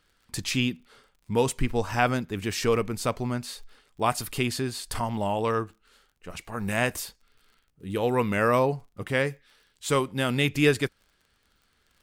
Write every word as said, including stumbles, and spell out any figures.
to cheat. Most people haven't. They've just showed up in supplements. Lots of cases. Tom Lawler, Josh Barnett, Yoel Romero. Okay? So now Nate Diaz gets...